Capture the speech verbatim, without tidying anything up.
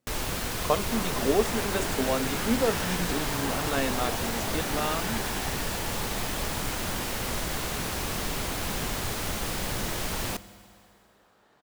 konnten die großen Investoren, die überwiegend in diesen Anleihenmarkt investiert waren,